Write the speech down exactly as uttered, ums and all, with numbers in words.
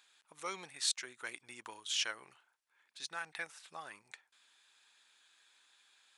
Of Roman history great Nebor's shown, 'tis nine-tenths lying.